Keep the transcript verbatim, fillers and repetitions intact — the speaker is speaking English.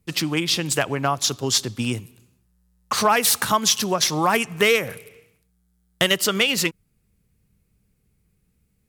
situations that we're not supposed to be in. Christ comes to us right there. And it's amazing.